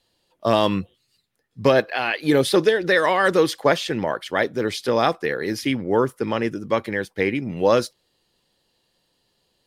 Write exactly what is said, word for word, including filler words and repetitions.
Um, but, uh, you know, so there, there are those question marks, right, that are still out there. Is he worth the money that the Buccaneers paid him? Was